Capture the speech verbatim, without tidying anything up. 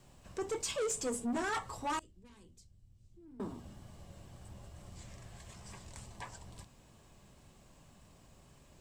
but the taste is not quite right. Hmm.